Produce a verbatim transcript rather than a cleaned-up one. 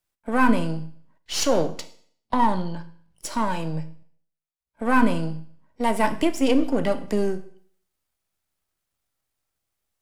running, short, on, time. Running là dạng tiếp diễn của động từ.